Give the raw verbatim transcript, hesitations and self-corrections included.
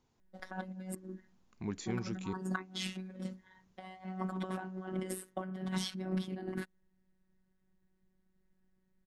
Мультфильм «Жуки».